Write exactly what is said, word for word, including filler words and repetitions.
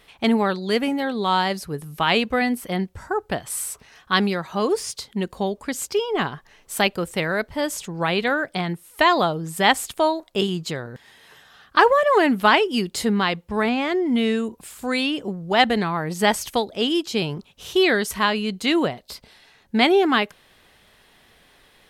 and who are living their lives with vibrance and purpose. I'm your host, Nicole Christina, psychotherapist, writer, and fellow Zestful Ager. I want to invite you to my brand new free webinar, Zestful Aging. Here's how you do it. Many of my